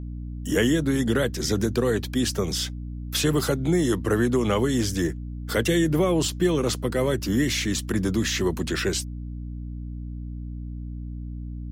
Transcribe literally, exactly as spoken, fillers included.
Я еду играть за Детройт Пистонс. Все выходные проведу на выезде, хотя едва успел распаковать вещи из предыдущего путешествия.